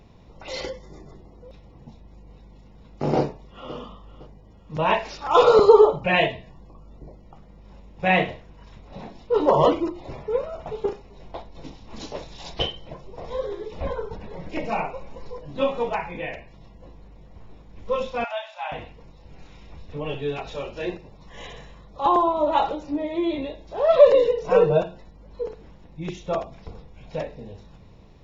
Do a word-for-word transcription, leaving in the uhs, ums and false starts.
Max. Bed. Bed. Come on. Get out. And don't come back again. Go stand outside. Do you want to do that sort of thing? Oh, that was mean. Amber, you stop protecting us.